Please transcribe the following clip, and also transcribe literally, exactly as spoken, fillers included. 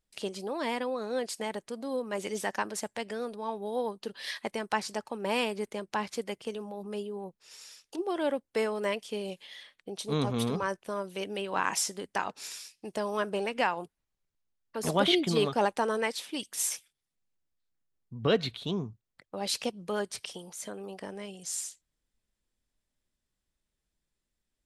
que eles não eram antes, né? Era tudo, mas eles acabam se apegando um ao outro. Aí tem a parte da comédia, tem a parte daquele humor meio humor europeu, né? Que a gente não tá Uhum. acostumado tão a ver, meio ácido e tal. Então é bem legal. Eu Eu super acho que indico, numa. ela tá na Netflix. Bud King? Eu acho que é Budkin, se eu não me engano, é isso.